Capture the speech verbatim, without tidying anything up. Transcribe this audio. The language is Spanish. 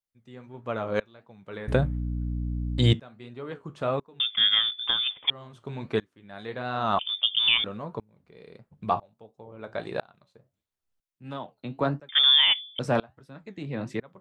tiempo para verla completa. Y también yo había escuchado como que Thrones, como que el final era malo, ¿no? Como que bajó un poco la calidad, no sé. No, en cuanto a, o sea, las personas que te dijeron si era por